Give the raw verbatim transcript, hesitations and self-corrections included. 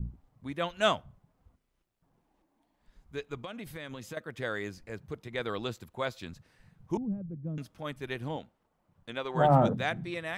We don't know. The, the Bundy family secretary has, has put together a list of questions. Who had the guns pointed at whom? In other words, uh, would that be an